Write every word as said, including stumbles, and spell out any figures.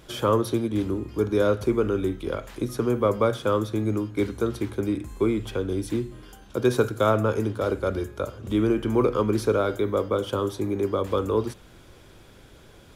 ਸ਼ਾਮ ਸਿੰਘ ਜੀ ਨੂੰ ਵਿਦਿਆਰਥੀ ਬਣਨ ਲਈ ਕਿਹਾ। ਇਸ ਸਮੇਂ ਬਾਬਾ ਸ਼ਾਮ ਸਿੰਘ ਨੂੰ ਕੀਰਤਨ ਸਿੱਖਣ ਦੀ ਕੋਈ ਇੱਛਾ ਨਹੀਂ ਸੀ ਅਤੇ ਸਤਿਕਾਰ ਨਾਲ ਇਨਕਾਰ ਕਰ ਦਿੱਤਾ। ਜੀਵਨ ਵਿੱਚ ਮੁੜ ਅੰਮ੍ਰਿਤਸਰ ਆ ਕੇ ਬਾਬਾ ਸ਼ਾਮ ਸਿੰਘ ਨੇ ਬਾਬਾ ਨੌਧ